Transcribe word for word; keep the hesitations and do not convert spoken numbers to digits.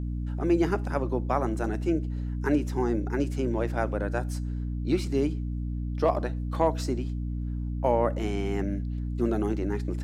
I mean, you have to have a good balance, and I think any time, any team I've had, whether that's U C D, Drogheda, Cork City, or um, the under nineteen national team,